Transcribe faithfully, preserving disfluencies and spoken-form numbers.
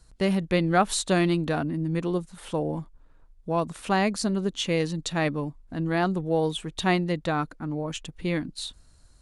There had been rough stoning done in the middle of the floor, while the flags under the chairs and table and round the walls retained their dark, unwashed appearance.